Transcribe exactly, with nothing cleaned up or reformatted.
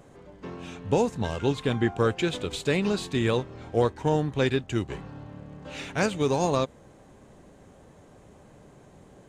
Both models can be purchased of stainless steel or chrome-plated tubing. As with all other